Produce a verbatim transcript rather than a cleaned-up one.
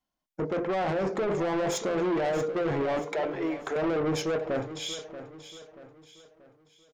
Y bedwaredd gyfrol o storïau byrion gan Eibro Lewis Roberts.